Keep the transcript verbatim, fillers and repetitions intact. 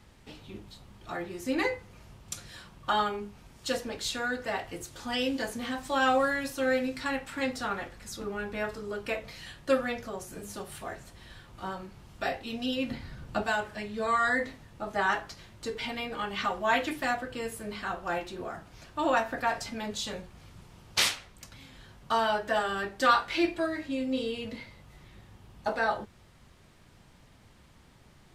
you are using it. Um, just make sure that it's plain, doesn't have flowers or any kind of print on it, because we want to be able to look at the wrinkles and so forth. Um, but you need about a yard of that, depending on how wide your fabric is and how wide you are. Oh, I forgot to mention uh, the dot paper. You need about